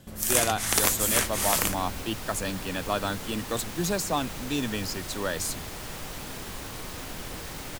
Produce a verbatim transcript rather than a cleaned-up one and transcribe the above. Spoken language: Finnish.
vielä, jos on epävarmaa pikkasenkin, että laitan kiinni, koska kyseessä on win-win situation.